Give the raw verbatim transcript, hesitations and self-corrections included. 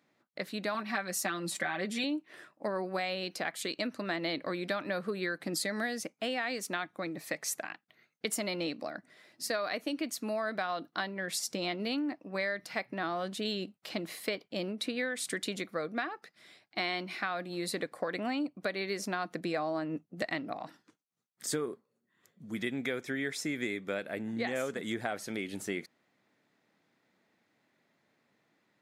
If you don't have a sound strategy or a way to actually implement it, or you don't know who your consumer is, A I is not going to fix that. It's an enabler. So I think it's more about understanding where technology can fit into your strategic roadmap and how to use it accordingly, but it is not the be-all and the end-all. So we didn't go through your C V, but I know yes. that you have some agency.